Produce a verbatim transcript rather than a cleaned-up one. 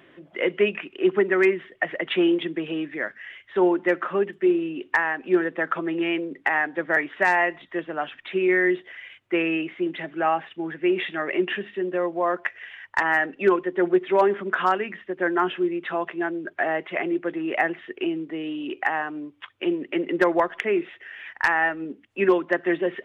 a big, when there is a, a change in behaviour. So there could be, um, you know, that they're coming in, um, they're very sad, there's a lot of tears, they seem to have lost motivation or interest in their work. Um, you know, that they're withdrawing from colleagues, that they're not really talking on uh, to anybody else in the um, in, in, in their workplace. Um, you know, that there's a,